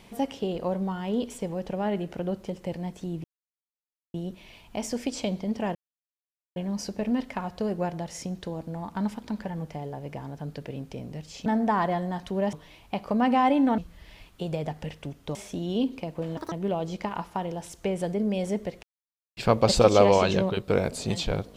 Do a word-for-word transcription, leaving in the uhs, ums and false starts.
che ormai, se vuoi trovare dei prodotti alternativi, è sufficiente entrare in un supermercato e guardarsi intorno. Hanno fatto anche la Nutella vegana, tanto per intenderci. Andare al natura, ecco, magari non, ed è dappertutto. Sì, che è quella biologica, a fare la spesa del mese perché ti fa passare la voglia a quei prezzi, certo.